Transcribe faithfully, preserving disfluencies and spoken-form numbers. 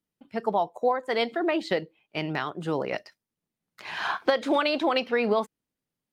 pickleball courts and information in Mount Juliet. The twenty twenty-three Wilson